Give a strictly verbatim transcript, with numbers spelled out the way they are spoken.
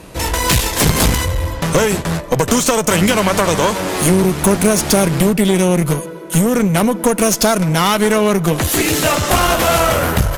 ಒಬ್ಬ two star ಹತ್ರ ಹಿಂಗೇನೋ ಮಾತಾಡೋದು. ಇವ್ರು ಕೊಟ್ರ ಸ್ಟಾರ್ ಡ್ಯೂಟಿಲಿರೋವರೆಗೂ, ಇವ್ರು ನಮಗ್ ಕೊಟ್ರ ಸ್ಟಾರ್ ನಾವಿರೋವರೆಗೂ.